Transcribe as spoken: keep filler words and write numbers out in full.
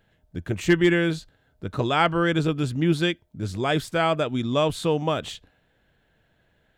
the contributors, the collaborators of this music, this lifestyle that we love so much.